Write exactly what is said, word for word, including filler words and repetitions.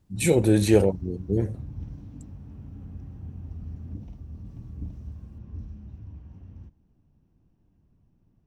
Dur de dire. euh,